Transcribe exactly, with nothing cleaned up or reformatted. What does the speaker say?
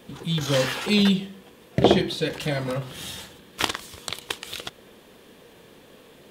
the Evo E chipset camera.